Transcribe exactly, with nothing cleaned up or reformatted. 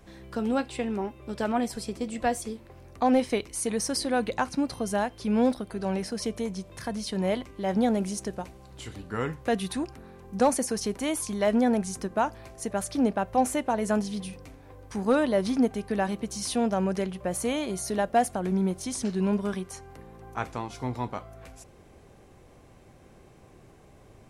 comme nous actuellement, notamment les sociétés du passé. En effet, c'est le sociologue Hartmut Rosa qui montre que dans les sociétés dites traditionnelles, l'avenir n'existe pas. Tu rigoles ? Pas du tout. Dans ces sociétés, si l'avenir n'existe pas, c'est parce qu'il n'est pas pensé par les individus. Pour eux, la vie n'était que la répétition d'un modèle du passé, et cela passe par le mimétisme de nombreux rites. Attends, je comprends pas.